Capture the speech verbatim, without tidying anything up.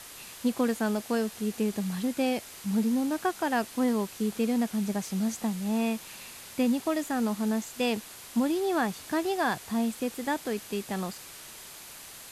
ニコルさんの声を聞いていると、まるで森の中から声を聞いているような感じがしましたね。で、ニコルさんのお話で森には光が大切だと言っていたの、